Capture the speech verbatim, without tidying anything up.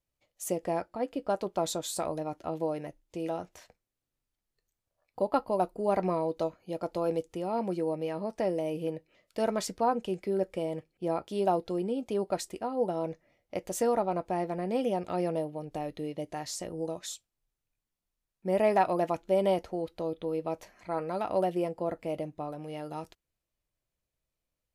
sekä kaikki katutasossa olevat avoimet tilat. Coca-Cola kuorma-auto, joka toimitti aamujuomia hotelleihin, törmäsi pankin kylkeen ja kiilautui niin tiukasti aulaan, että seuraavana päivänä neljän ajoneuvon täytyi vetää se ulos. Merellä olevat veneet huuhtoutuivat rannalla olevien korkeiden palmujen lat.